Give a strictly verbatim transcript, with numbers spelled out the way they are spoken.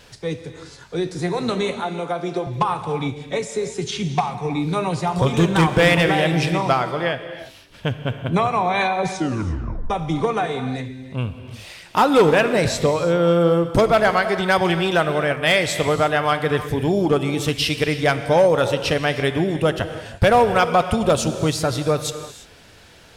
Aspetta, ho detto secondo me hanno capito Bacoli, S S C Bacoli. No, no, siamo con tutti bene per gli amici di Bacoli, eh. No, no, è la B con la N. Mm. Allora Ernesto, eh, poi parliamo anche di Napoli-Milano con Ernesto, poi parliamo anche del futuro, di se ci credi ancora, se ci hai mai creduto, eccetera. Però una battuta su questa situazione.